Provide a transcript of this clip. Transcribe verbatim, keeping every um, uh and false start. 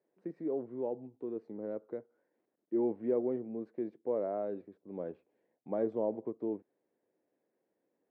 Não sei se eu ouvi o álbum todo assim, mas na época eu ouvi algumas músicas esporádicas e tudo mais. Mas um álbum que eu tô